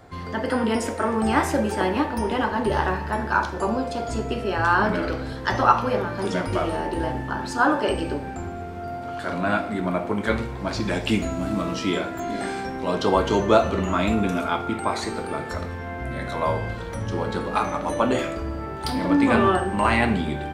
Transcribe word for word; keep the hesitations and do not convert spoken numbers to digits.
Tapi kemudian seperlunya, sebisanya kemudian akan diarahkan ke aku, kamu sensitif ya, benar. Gitu. Atau aku yang akan chat dia, dilempar. Selalu kayak gitu. Karena gimana pun kan masih daging, masih manusia. Ya. Kalau coba-coba bermain dengan api pasti terbakar. Ya, kalau coba-coba ah nggak apa-apa deh. Yang penting kan melayani gitu.